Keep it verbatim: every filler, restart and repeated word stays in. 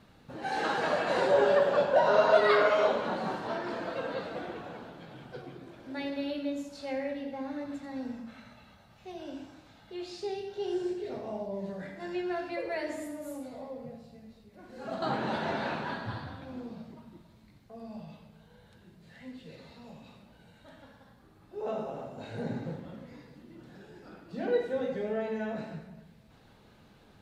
My name is Charity Valentine. Hey, you're shaking. You're all over. Let me rub your wrists. Oh, oh yes, yes, yes. oh, oh, thank you. Oh. Oh. Do you know what I feel like doing right now?